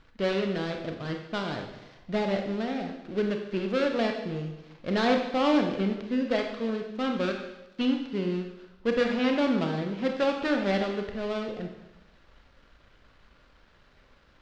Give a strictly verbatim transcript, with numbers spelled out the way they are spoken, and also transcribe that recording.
day and night at my side, that at last, when the fever left me, and I had fallen into that cooling slumber, she too, with her hand on mine, had dropped her head on the pillow and